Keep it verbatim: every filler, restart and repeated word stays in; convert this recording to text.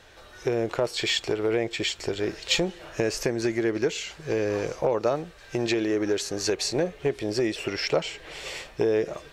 e, kas çeşitleri ve renk çeşitleri için e, sitemize girebilir. E, oradan inceleyebilirsiniz hepsini. Hepinize iyi sürüşler. E,